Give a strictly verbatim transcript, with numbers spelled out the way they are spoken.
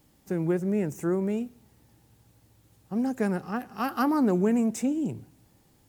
with me and through me, I'm not gonna, I, I, I'm on the winning team.